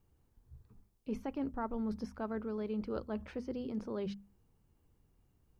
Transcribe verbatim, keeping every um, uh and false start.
A second problem was discovered relating to electricity insulation.